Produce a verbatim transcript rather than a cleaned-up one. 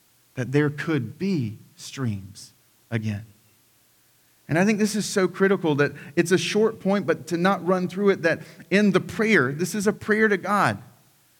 that there could be streams again. And I think this is so critical that it's a short point, but to not run through it, that in the prayer, this is a prayer to God.